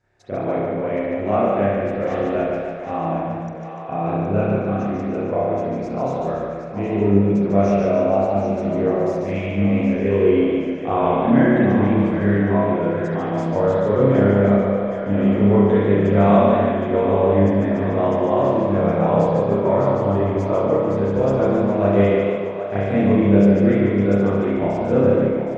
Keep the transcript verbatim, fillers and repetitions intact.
So when a lot of families realize that um, uh, the countries that have opportunities elsewhere, maybe we're moving to Russia, last time we went to Europe, Spain, Italy, um, American dream was very popular at the time as far as go to America. You know, you can work to get a job and you go all years and ten thousand dollars, you have a house, a good car, someone you can start working. So it was like, I can't believe that's a dream because that's not really a possibility.